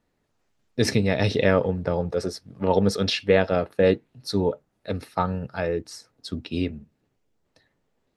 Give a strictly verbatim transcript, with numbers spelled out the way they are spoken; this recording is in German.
Es ging ja echt eher um darum, dass es, warum es uns schwerer fällt zu empfangen als zu geben.